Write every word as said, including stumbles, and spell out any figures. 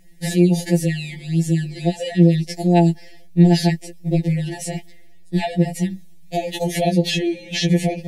חיוך כזה מאוזן, ולתקוע מחט בדבר הזה. למה בעצם? התקופה הזאת של שגפת